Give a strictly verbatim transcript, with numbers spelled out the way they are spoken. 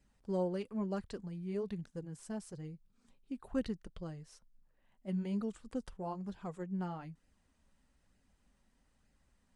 Slowly and reluctantly yielding to the necessity, he quitted the place, and mingled with the throng that hovered nigh.